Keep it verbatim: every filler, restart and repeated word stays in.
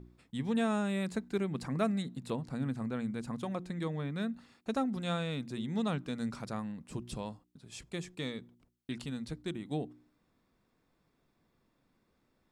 이 분야의 책들은 뭐 장단이 있죠. 당연히 장단이 있는데 장점 같은 경우에는 해당 분야에 이제 입문할 때는 가장 좋죠. 쉽게 쉽게 읽히는 책들이고